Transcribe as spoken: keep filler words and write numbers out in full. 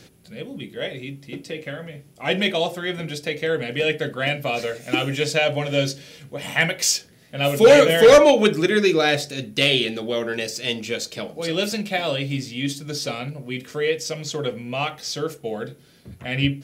Nate would be great. He'd, he'd take care of me. I'd make all three of them just take care of me. I'd be like their grandfather, and I would just have one of those hammocks, and I would For, lay there. Formal would literally last a day in the wilderness and just kill himself. Well, he lives in Cali. He's used to the sun. We'd create some sort of mock surfboard, and he